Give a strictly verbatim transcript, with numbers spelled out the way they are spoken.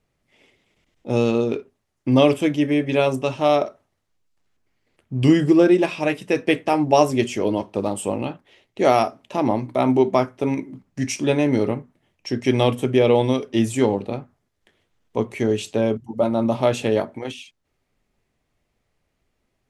Ee, Naruto gibi biraz daha duygularıyla hareket etmekten vazgeçiyor o noktadan sonra. Diyor "Aa, tamam ben bu baktım güçlenemiyorum. Çünkü Naruto bir ara onu eziyor orada. Bakıyor işte bu benden daha şey yapmış.